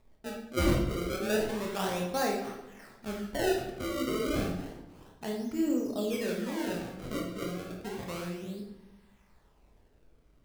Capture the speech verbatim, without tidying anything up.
Magnifying light and, and do a little more.